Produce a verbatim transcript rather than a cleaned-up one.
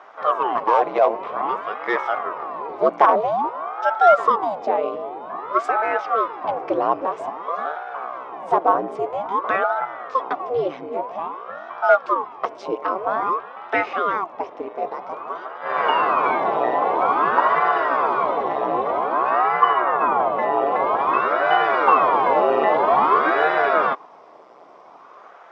Mario Votali Sini Jai इनकलाब ला सकते हैं। ज़बान से नेकी करना की अपनी अहमियत है, लेकिन अच्छे अमाल बेहतरी पैदा करते हैं।